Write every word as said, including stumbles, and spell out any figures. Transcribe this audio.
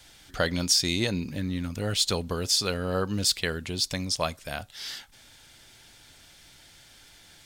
pregnancy, and, and, you know, there are stillbirths, there are miscarriages, things like that.